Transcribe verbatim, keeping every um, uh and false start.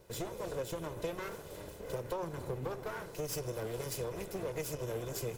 Con relación a un tema que a todos nos convoca, que es el de la violencia doméstica, que es el de la violencia de